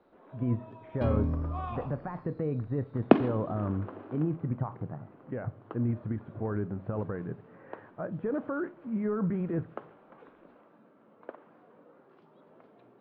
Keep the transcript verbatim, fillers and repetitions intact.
these shows, th the fact that they exist is still, um, it needs to be talked about. Yeah, it needs to be supported and celebrated. Uh, Jennifer, your beat is